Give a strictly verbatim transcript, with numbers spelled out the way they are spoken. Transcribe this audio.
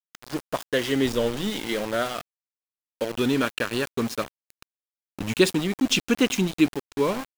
toujours partagé mes envies et on a ordonné ma carrière comme ça. Et Ducasse me dit, écoute, j'ai peut-être une idée pour toi,